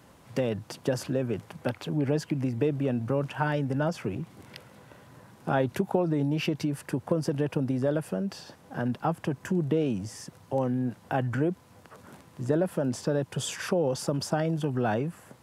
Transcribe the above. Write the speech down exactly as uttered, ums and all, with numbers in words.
dead, just leave it. But we rescued this baby and brought her in the nursery. I took all the initiative to concentrate on these elephants, and after two days on a drip, these elephants started to show some signs of life.